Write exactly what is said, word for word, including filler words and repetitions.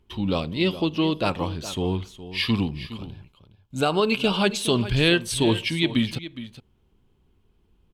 طولانی خود رو در راه صلح شروع میکنه. زمانی که هاچسون پرت صلحجوی بریتانیا